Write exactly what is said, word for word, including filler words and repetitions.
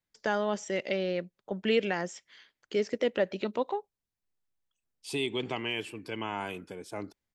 gustado hacer, eh, cumplirlas. ¿Quieres que te platique un poco? Sí, cuéntame, es un tema interesante.